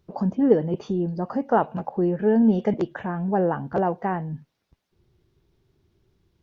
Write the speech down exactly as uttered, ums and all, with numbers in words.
คนที่เหลือในทีมแล้วค่อยกลับมาคุยเรื่องนี้กันอีกครั้งวันหลังก็แล้วกัน